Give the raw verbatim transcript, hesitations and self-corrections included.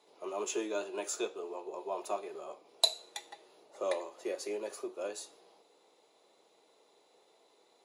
I'm, I'm gonna show you guys the next clip of what, of what I'm talking about. So yeah, see you in the next clip, guys.